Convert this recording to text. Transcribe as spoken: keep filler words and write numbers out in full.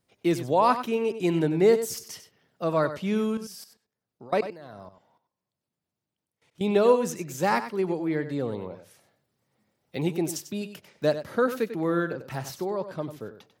is walking in the midst of our pews right now. He knows exactly what we are dealing with. And he can speak that perfect word of pastoral comfort